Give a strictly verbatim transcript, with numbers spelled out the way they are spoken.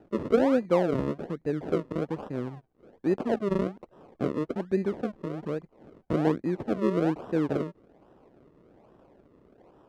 The story of Darwin had been so never shown. Each had lived, and each had been disappointed, and then each had remained pseudo.